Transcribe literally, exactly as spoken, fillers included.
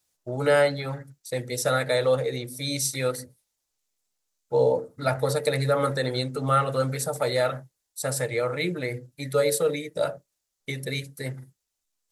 Un año, se empiezan a caer los edificios, o las cosas que necesitan mantenimiento humano, todo empieza a fallar. O sea, sería horrible. Y tú ahí solita, qué triste.